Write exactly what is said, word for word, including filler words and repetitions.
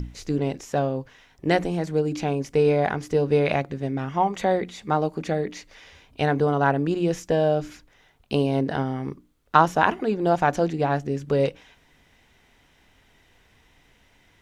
students. So nothing has really changed there. I'm still very active in my home church, my local church, and I'm doing a lot of media stuff. And um, also, I don't even know if I told you guys this, but